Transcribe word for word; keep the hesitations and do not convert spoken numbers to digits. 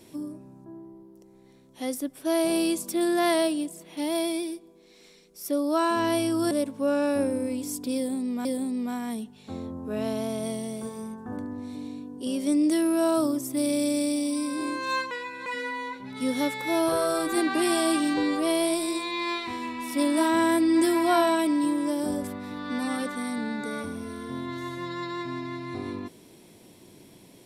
Has a place to lay its head, so why would it worry, steal my, my breath? Even the roses you have clothed in brilliant red, still I'm the one you love more than this.